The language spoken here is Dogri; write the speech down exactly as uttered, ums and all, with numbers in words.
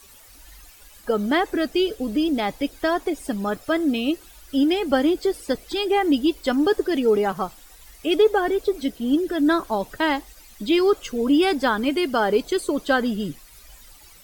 कम्मै प्रति उ'दी नैतिकता ते समर्पण ने इ'नें ब'रें च सच्चें गै मिगी चंभत करी ओड़ेआ हा। एह्दे बारे च जकीन करना औखा ऐ जे ओह् छोड़ियै जाने दे बारे च सोचा दी ही।